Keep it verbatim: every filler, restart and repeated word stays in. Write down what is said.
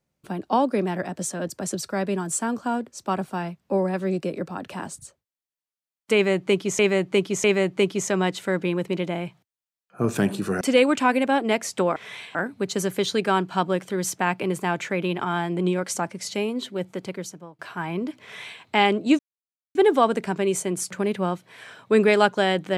Find all Grey Matter episodes by subscribing on SoundCloud, Spotify, or wherever you get your podcasts. David, thank you, David, thank you, David, thank you so much for being with me today. Oh, thank you for having me. Today we're talking about Nextdoor, which has officially gone public through a SPAC and is now trading on the New York Stock Exchange with the ticker symbol KIND. And you've been involved with the company since twenty twelve when Greylock led the